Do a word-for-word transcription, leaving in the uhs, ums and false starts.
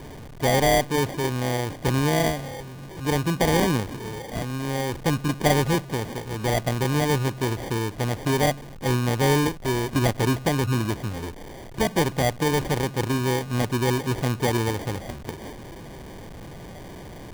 que ahora pues eh, tenía durante un par de años años complicados estos de la pandemia desde que se conociera el Nobel eh, y la Corista en dos mil diecinueve. ¿Qué aporta a todo ese recorrido natural el santuario de los elefantes?